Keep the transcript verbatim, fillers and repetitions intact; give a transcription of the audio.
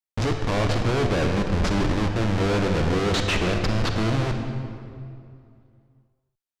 Is it possible that you can see anything more than the nearest chanting screen?